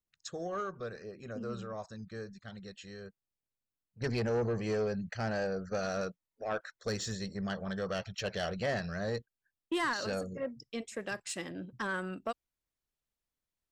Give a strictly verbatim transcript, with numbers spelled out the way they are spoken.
tour, but it, you know, those mm-hmm. are often good to kind of get you, give you an overview and kind of uh, mark places that you might want to go back and check out again, right? Yeah, it so, was a good introduction. Um, but